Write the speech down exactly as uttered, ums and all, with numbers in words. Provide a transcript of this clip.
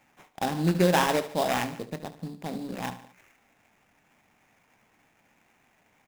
eh, migliorare poi anche per la compagnia.